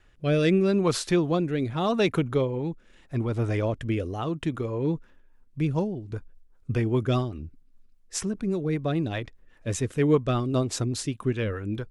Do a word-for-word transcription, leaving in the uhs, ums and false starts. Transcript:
While England was still wondering how they could go, and whether they ought to be allowed to go, behold, they were gone, slipping away by night, as if they were bound on some secret errand,